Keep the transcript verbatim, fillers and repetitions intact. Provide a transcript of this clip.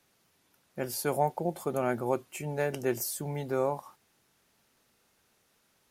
Elle se rencontre dans la grotte Túnel del Sumidor.